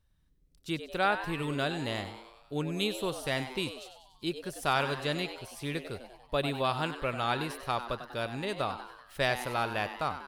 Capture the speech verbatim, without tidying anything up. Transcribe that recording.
चित्रा थिरुन्नल ने उन्नी सौ सैंती च इक सार्वजनिक सिड़क परिवहन प्रणाली स्थापत करने दा फैसला लैता।